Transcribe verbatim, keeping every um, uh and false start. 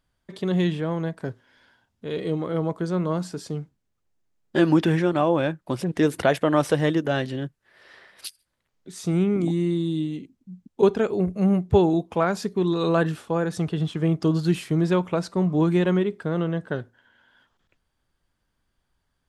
aqui na região, né, cara? É, é uma, é uma coisa nossa, assim. É muito regional, é, com certeza, traz pra nossa realidade, né? Sim, e outra, um, um, pô, o clássico lá de fora, assim, que a gente vê em todos os filmes é o clássico hambúrguer americano, né, cara?